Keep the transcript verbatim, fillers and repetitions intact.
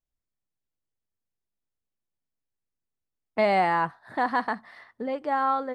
É. Legal,